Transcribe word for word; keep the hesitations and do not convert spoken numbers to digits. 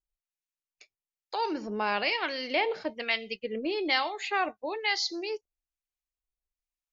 Tom d Mary llan xeddmen deg lmina ucarbun asmi d